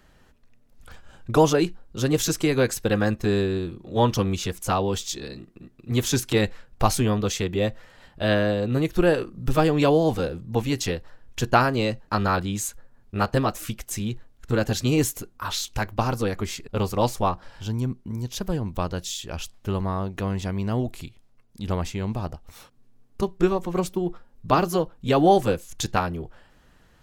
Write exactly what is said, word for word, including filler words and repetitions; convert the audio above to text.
Gorzej, że nie wszystkie jego eksperymenty łączą mi się w całość, nie wszystkie pasują do siebie. No niektóre bywają jałowe, bo wiecie, czytanie analiz na temat fikcji, która też nie jest aż tak bardzo jakoś rozrosła, że nie, nie trzeba ją badać aż tyloma gałęziami nauki, iloma się ją bada. To bywa po prostu bardzo jałowe w czytaniu.